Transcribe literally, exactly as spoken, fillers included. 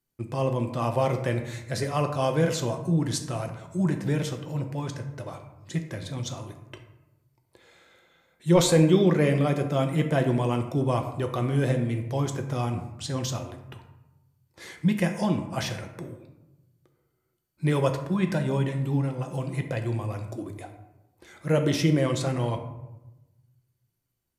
palvontaa varten ja se alkaa versoa uudestaan. Uudet versot on poistettava. Sitten se on sallittu. Jos sen juureen laitetaan epäjumalan kuva, joka myöhemmin poistetaan, se on sallittu. Mikä on asherapuu? Ne ovat puita, joiden juurella on epäjumalan kuvia. Rabbi Shimeon sanoo,